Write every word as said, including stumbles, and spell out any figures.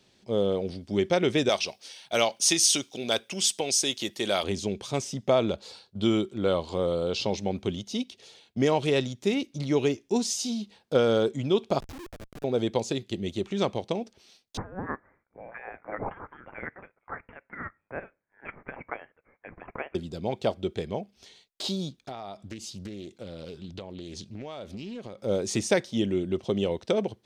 Euh, on, vous ne pouvez pas lever d'argent. Alors, c'est ce qu'on a tous pensé qui était la raison principale de leur euh, changement de politique, mais en réalité, il y aurait aussi euh, une autre partie qu'on avait pensé, mais qui est plus importante. Évidemment, carte de paiement, qui a décidé euh, dans les mois à venir, euh, c'est ça qui est le, le premier octobre,